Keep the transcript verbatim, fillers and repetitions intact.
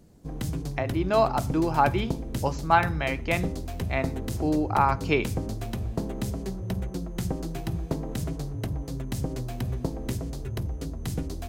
Aldino Abdul Hadi, Osman Merican, and Hoo Ah Kay.